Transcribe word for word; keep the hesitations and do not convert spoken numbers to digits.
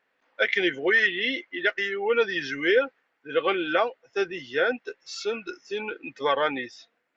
Akken ibɣu yili, ilaq yiwen ad yezwir di lɣella tadigant send tin n tbeṛṛanit.